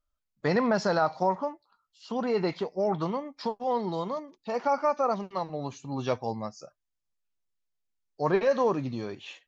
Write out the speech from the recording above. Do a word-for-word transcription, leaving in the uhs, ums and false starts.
Benim mesela korkum Suriye'deki ordunun çoğunluğunun P K K tarafından oluşturulacak olması. Oraya doğru gidiyor iş.